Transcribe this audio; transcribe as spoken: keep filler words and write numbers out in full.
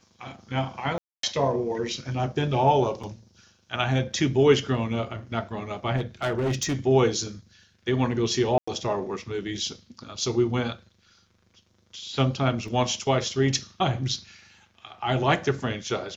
I, now I like Star Wars, and I've been to all of them. And I had two boys growing up. Not growing up. I had I raised two boys, and they wanted to go see all the Star Wars movies. Uh, so we went sometimes once, twice, three times. I like the franchise.